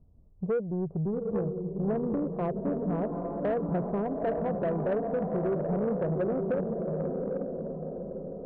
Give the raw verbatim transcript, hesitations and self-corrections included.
जो बीच बीच में लंबी हाथी घाट और भसान तथा दलदल से जुड़े घने जंगलों से